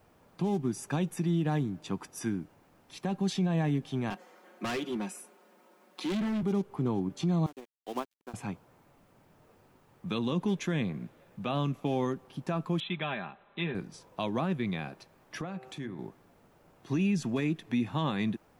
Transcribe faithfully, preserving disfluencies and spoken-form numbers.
東武スカイツリーライン直通北越谷行きが参ります。黄色いブロックの内側でお待ちください。 The local train bound for Kitakoshigaya is arriving at track two. Please wait behind